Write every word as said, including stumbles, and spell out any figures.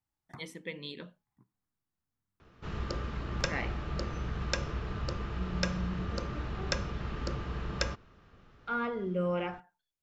Agnese Pennilo. Ok. Allora,